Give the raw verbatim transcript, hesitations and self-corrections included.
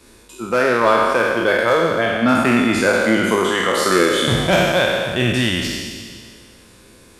They arrive safely back home, and nothing is as beautiful as reconciliation. Indeed.